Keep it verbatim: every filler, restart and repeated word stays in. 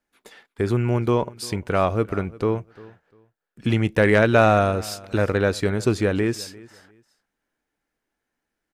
Entonces un mundo sin trabajo de pronto limitaría las, las relaciones sociales